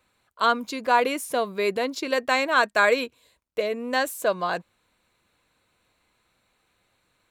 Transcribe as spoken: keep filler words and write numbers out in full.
आमची गाडी संवेदनशीलतायेन हाताळ्ळी तेन्ना समाधान